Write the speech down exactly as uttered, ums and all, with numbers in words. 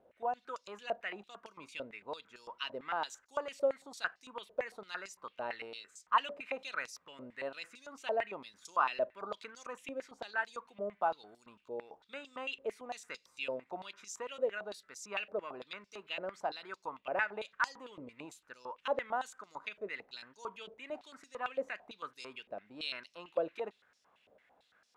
¿Cuánto es la tarifa por misión de Goyo? Además, ¿cuáles son sus activos personales totales? A lo que Jeje responde, recibe un salario mensual, por lo que no recibe su salario como un pago único. Mei Mei es una excepción, como hechicero de grado especial probablemente gana un salario comparable al de un ministro. Además, como jefe del clan Goyo, tiene considerables activos de ello también. En cualquier